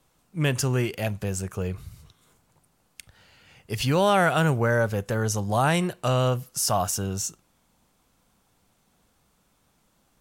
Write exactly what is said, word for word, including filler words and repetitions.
mentally and physically. If you all are unaware of it, there is a line of sauces